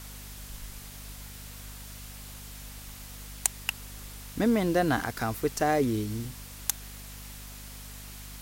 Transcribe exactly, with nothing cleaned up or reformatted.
Memenda na akamfo taa ye yi.